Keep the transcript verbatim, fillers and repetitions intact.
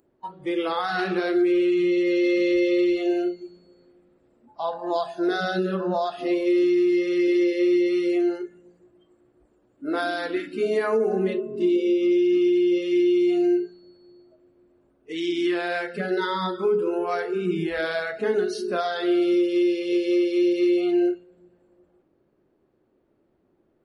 رب العالمين الرحمن الرحيم مالك يوم الدين إياك نعبد وإياك نستعين